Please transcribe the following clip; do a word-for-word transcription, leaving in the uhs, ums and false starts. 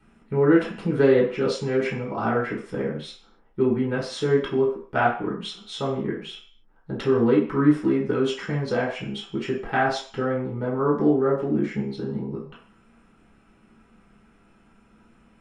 In order to convey a just notion of Irish affairs, it will be necessary to look backwards some years, and to relate briefly those transactions which had passed during the memorable revolutions in England.